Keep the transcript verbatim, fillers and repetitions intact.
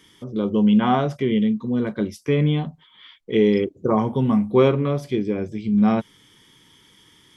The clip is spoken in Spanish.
las dominadas que vienen como de la calistenia, eh, trabajo con mancuernas, que ya es de gimnasia,